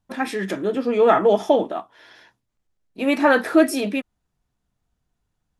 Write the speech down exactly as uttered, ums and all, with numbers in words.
它是整个就是有点落后的，因为它的科技并